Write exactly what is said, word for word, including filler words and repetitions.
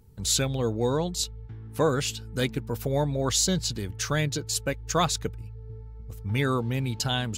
In similar worlds, first, they could perform more sensitive transit spectroscopy, with mirror many times